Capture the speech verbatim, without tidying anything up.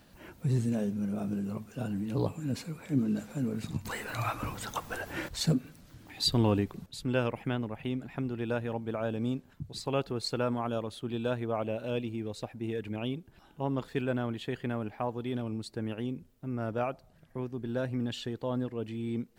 وزدنا علما وعملا رب العالمين. اللهم نسألك علما نافعا ورزقا طيبا وعملا متقبلا. سم أحسن الله عليكم. بسم الله الرحمن الرحيم. الحمد لله رب العالمين، والصلاة والسلام على رسول الله وعلى آله وصحبه أجمعين. اللهم اغفر لنا ولشيخنا والحاضرين والمستمعين. أما بعد، أعوذ بالله من الشيطان الرجيم.